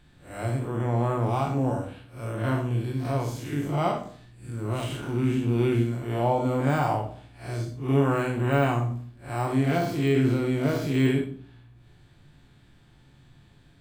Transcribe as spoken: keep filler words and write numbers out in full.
I think we're going to learn a lot more that our government didn't tell us the truth about. The Russia collusion delusion that we all know now has boomeranged around. Now the investigators are the investigated